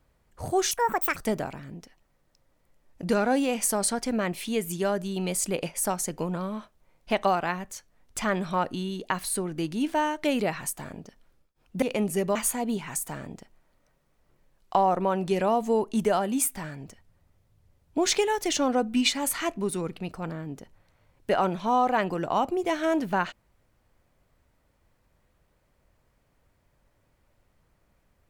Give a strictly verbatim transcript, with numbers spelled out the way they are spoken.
خشک و خودساخته دارند. دارای احساسات منفی زیادی مثل احساس گناه، حقارت، تنهایی، افسردگی و غیره هستند. در انزوا عصبی هستند. آرمانگرا و ایدئالیستند. مشکلاتشان را بیش از حد بزرگ می کنند. به آنها رنگ العاب می دهند و